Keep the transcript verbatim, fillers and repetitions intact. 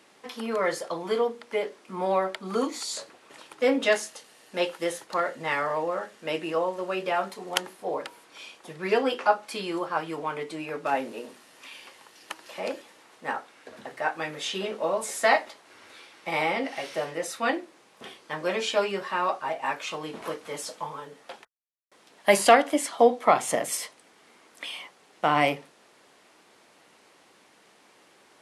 yours a little bit more loose, then just make this part narrower, maybe all the way down to one-fourth. It's really up to you how you want to do your binding. Okay, now I've got my machine all set, and I've done this one. I'm going to show you how I actually put this on. I start this whole process by